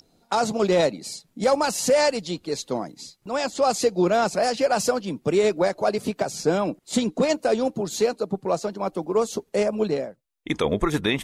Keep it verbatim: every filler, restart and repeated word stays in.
as mulheres. E é uma série de questões. Não é só a segurança, é a geração de emprego, é a qualificação. cinquenta e um por cento da população de Mato Grosso é mulher. Então, o presidente